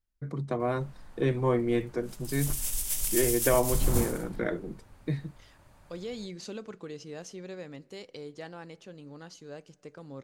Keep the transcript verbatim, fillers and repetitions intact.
reportaba eh, movimiento, entonces eh, daba mucho miedo realmente. Oye, y solo por curiosidad, sí brevemente, eh, ya no han hecho ninguna ciudad que esté como